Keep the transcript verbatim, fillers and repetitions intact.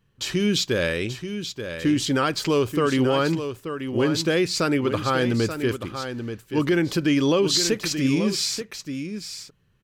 Tuesday, Tuesday, Tuesday nights low thirty-one, low thirty-one. Wednesday, sunny with Wednesday, a high in the mid fifties. We'll get into the low we'll sixties. Low sixties.